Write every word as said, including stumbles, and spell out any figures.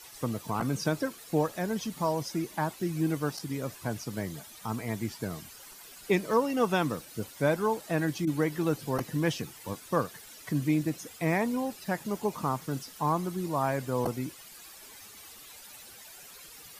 From the Kleinman Center for Energy Policy at the University of Pennsylvania, I'm Andy Stone. In early November, the Federal Energy Regulatory Commission, or FERC, convened its annual technical conference on the reliability